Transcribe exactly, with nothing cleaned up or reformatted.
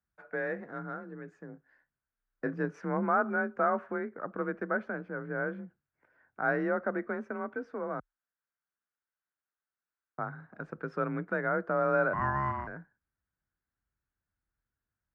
P R, aham, de medicina. Ele tinha se formado, né, e tal, fui, aproveitei bastante a viagem. Aí eu acabei conhecendo uma pessoa lá. Essa pessoa era muito legal e tal, ela era, né?